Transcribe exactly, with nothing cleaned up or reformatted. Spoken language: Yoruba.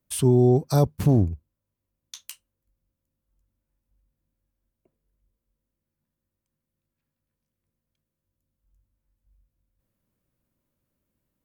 so apple.